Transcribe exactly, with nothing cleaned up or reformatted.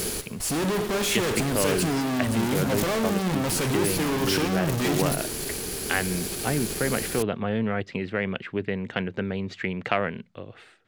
Следует поощрять инициативы Индии, направленные на содействие улучшению деятельности. And I very much feel that my own writing is very much within kind of the mainstream current of